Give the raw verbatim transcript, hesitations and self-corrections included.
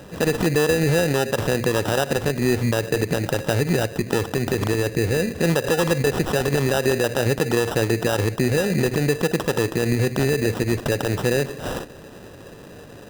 Sir इसकी dosing है नौ percent है, अठारह परसेंट ये इस बात पर डिपेंड करता है कि आपकी टेस्टिंग कैसे दी जाती है। इन बच्चों को जब बेसिक सैलरी में मिला दिया जाता है तो बेस सैलरी तैयार होती है, लेकिन जैसे कुछ कटौतियाँ भी होती है, जैसे कि सेकंड से